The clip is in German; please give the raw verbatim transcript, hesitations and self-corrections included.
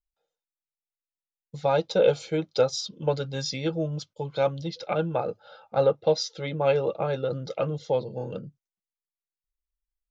Weiter erfüllt das Modernisierungsprogramm nicht einmal alle Post-Three-Mile-Island-Anforderungen.